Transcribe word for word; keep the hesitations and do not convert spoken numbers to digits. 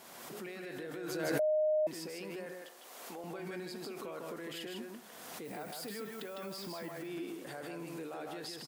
play the devil's advocate saying that Mumbai Municipal Corporation, in absolute terms, might be having the largest